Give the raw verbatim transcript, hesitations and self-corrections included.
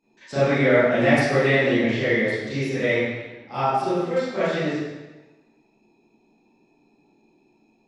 So I know you're an expert in, that you're gonna share your expertise today. Uh, so the first question is,